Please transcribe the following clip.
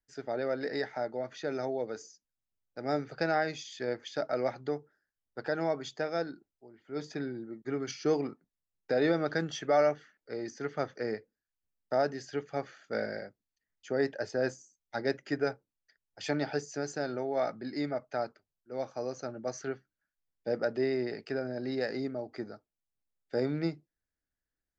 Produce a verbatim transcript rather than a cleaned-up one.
يصرف عليه ولا ليه أي حاجة، وما فيش إلا هو بس. تمام. فكان عايش في شقة لوحده. فكان هو بيشتغل، والفلوس اللي بتجيله بالشغل تقريبا ما كانش بيعرف يصرفها في ايه. فقعد يصرفها في آه، شوية أساس، حاجات كده، عشان يحس مثلا اللي هو بالقيمة بتاعته، اللي هو خلاص أنا بصرف، فيبقى دي كده أنا ليا قيمة وكده. فاهمني؟